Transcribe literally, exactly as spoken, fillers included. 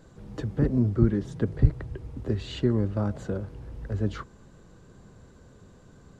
Tibetan Buddhists depict the Shrivatsa as a